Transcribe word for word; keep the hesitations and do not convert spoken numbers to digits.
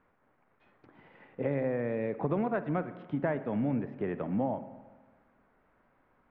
えー、子どもたちまず聞きたいと思うんですけれども、